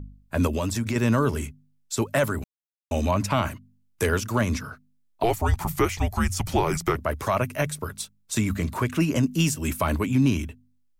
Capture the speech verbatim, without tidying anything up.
and the ones who get in early so everyone home on time. There's Grainger, offering professional-grade supplies backed by product experts so you can quickly and easily find what you need.